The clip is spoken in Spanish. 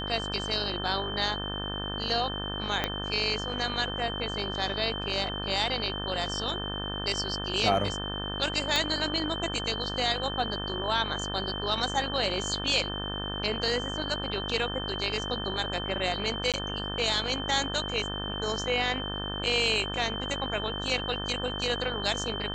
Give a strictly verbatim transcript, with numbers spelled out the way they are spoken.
que se vuelva una love mark, que es una marca que se encarga de quedar, quedar en el corazón de sus clientes. Claro. Porque, ¿sabes? No es lo mismo que a ti te guste algo cuando tú lo amas. Cuando tú amas algo eres fiel. Entonces eso es lo que yo quiero que tú llegues con tu marca, que realmente te amen tanto que no sean, eh, que antes de comprar cualquier, cualquier, cualquier otro lugar siempre